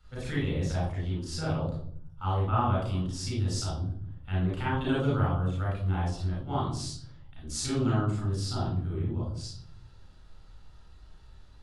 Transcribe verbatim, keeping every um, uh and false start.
But three days after he was settled, Ali Baba came to see his son, and the captain of the robbers recognized him at once, and soon learned from his son who he was.